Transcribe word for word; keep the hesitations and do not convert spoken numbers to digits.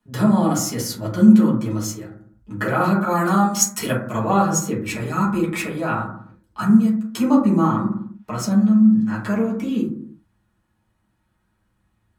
वर्धमानस्य स्वतन्त्रोद्यमस्य, ग्राहकाणां स्थिरप्रवाहस्य विषयापेक्षया अन्यत् किमपि मां प्रसन्नं न करोति।